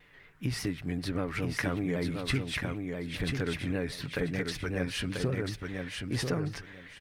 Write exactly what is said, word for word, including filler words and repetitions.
Istnieć między małżonkami a ich dziećmi. Święta rodzina jest tutaj najwspanialszym wzorem i stąd